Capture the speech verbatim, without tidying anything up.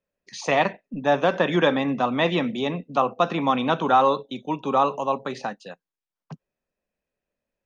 cert de deteriorament del medi ambient, del patrimoni natural i cultural o del paisatge.